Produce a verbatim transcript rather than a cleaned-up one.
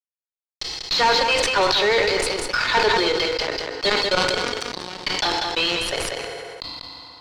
Japanese culture is incredibly addictive. Their food is amazing.